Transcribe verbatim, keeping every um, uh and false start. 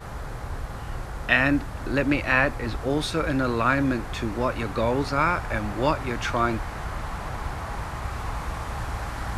And let me add, is also in alignment to what your goals are and what you're trying